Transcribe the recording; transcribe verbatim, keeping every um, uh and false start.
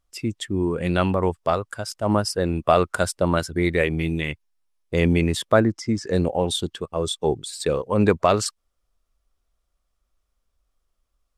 to a number of bulk customers, and bulk customers really, I mean, uh, uh, municipalities and also to households. So on the bulk